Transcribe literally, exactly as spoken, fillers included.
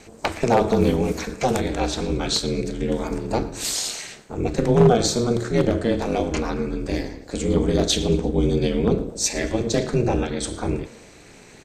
해나왔던 내용을 간단하게 다시 한번 말씀드리려고 합니다. 마태복음 말씀은 크게 몇 개의 단락으로 나누는데 그 중에 우리가 지금 보고 있는 내용은 세 번째 큰 단락에 속합니다.